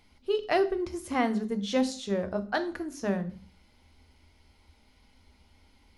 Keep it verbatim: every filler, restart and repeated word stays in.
He opened his hands with a gesture of unconcern.